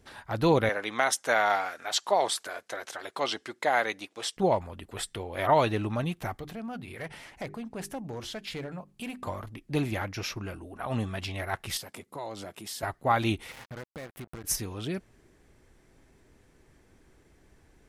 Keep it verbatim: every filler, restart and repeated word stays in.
Ad ora era rimasta nascosta tra, tra le cose più care di quest'uomo, di questo eroe dell'umanità, potremmo dire. Ecco, in questa borsa c'erano i ricordi del viaggio sulla Luna. Uno immaginerà chissà che cosa, chissà quali reperti preziosi.